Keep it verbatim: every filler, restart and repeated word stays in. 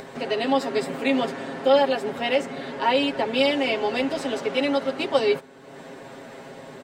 que tenemos o que sufrimos todas las mujeres, hay también eh, momentos en los que tienen otro tipo de